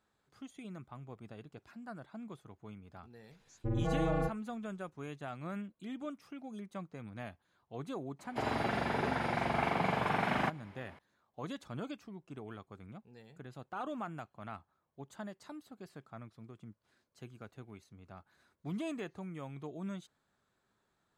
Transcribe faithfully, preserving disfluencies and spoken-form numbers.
풀 수 있는 방법이다 이렇게 판단을 한 것으로 보입니다. 네. 이재용 삼성전자 부회장은 일본 출국 일정 때문에 어제 오찬 만났는데 어제 저녁에 출국길에 올랐거든요. 네. 그래서 따로 만났거나 오찬에 참석했을 가능성도 지금 제기가 되고 있습니다. 문재인 대통령도 오는